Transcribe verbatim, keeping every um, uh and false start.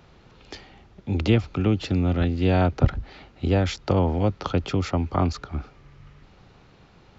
где включен радиатор я что вот хочу шампанского